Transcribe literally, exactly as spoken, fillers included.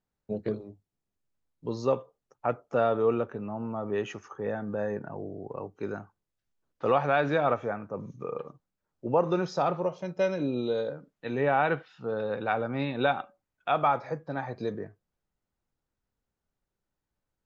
ممكن. بالظبط، حتى بيقول لك ان هم بيعيشوا في خيام باين او او كده. فالواحد عايز يعرف يعني. طب، وبرضه نفسي اعرف اروح فين تاني، ال- اللي هي عارف آه، العالمية، لا ابعد حتة ناحية ليبيا.